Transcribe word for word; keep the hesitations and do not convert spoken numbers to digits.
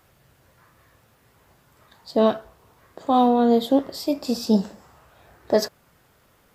pour avoir le son, c'est ici. Parce